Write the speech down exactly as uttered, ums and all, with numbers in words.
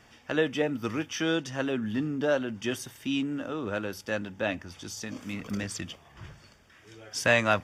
Hello, James Richard. Hello, Linda. Hello, Josephine. Oh, hello, Standard Bank has just sent me a message saying I've